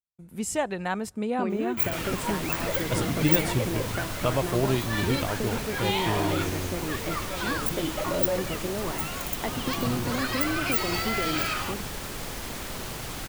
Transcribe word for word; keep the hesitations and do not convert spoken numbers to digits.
vi ser det nærmest mere og mere. Altså, i det her tilfælde, der var fordelen jo helt afgjort, at øh,